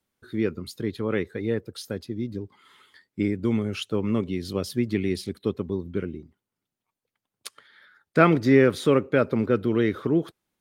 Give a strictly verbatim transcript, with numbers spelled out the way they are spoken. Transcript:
ведомств Третьего Рейха. Я это, кстати, видел. И думаю, что многие из вас видели, если кто-то был в Берлине. Там, где в сорок пятом году Рейх рухнул,